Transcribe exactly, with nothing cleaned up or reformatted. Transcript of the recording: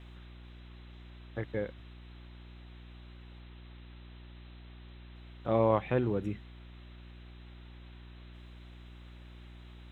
حكا- اه حلوة دي.